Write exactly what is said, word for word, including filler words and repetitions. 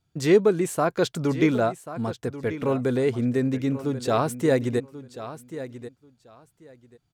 ಜೇಬಲ್ಲಿ ಸಾಕಷ್ಟ್ ದುಡ್ಡಿಲ್ಲ ಮತ್ತೆ ಪೆಟ್ರೋಲ್ ಬೆಲೆ ಹಿಂದೆಂದಿಗಿಂತ್ಲೂ ಜಾಸ್ತಿ ಆಗಿದೆ.